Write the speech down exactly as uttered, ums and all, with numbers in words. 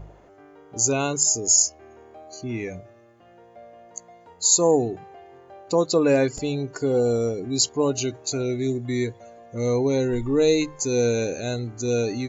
the answers here. So totally I think uh, this project uh, will be uh, very great, uh, and uh, if